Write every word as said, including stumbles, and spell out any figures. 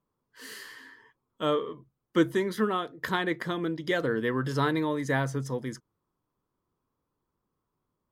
Uh, but things were not kinda coming together. They were designing all these assets, all these